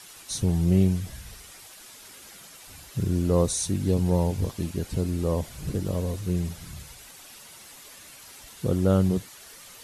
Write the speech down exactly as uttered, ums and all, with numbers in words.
ثم لا سیما بقیة الله فی الأراضین و لا